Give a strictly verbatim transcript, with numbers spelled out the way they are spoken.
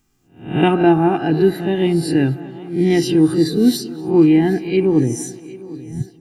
Barbara a deux frères et une sœur, Ignacio Jesus, Julián et Lourdes.